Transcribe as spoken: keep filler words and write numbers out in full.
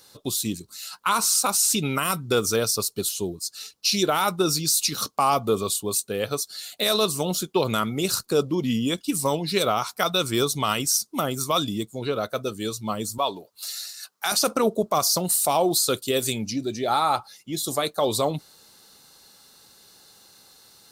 possível. Assassinadas essas pessoas, tiradas e extirpadas as suas terras, elas vão se tornar mercadoria que vão gerar cada vez mais, mais valia, que vão gerar cada vez mais valor. Essa preocupação falsa que é vendida de, ah, isso vai causar um